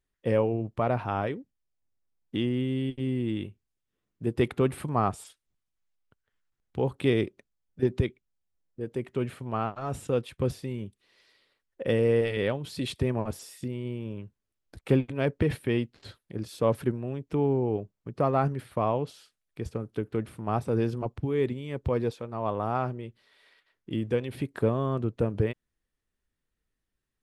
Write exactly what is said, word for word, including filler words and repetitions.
É o para-raio e detector de fumaça. Porque detec- detector de fumaça, tipo assim, é, é um sistema assim que ele não é perfeito. Ele sofre muito, muito alarme falso. Questão do detector de fumaça, às vezes uma poeirinha pode acionar o alarme e danificando também.